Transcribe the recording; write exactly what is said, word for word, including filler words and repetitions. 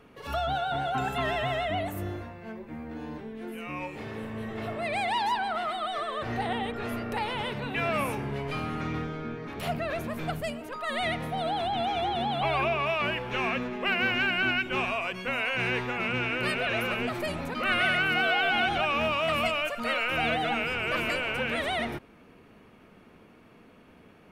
Nothing to beg for. I'm not, we're not beggars. Beggars with nothing to beg for. Nothing to beg for. Nothing to beg.